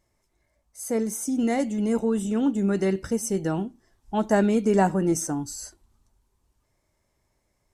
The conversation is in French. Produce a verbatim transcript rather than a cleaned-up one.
Celle-ci naît d'une érosion du modèle précédent, entamée dès la Renaissance.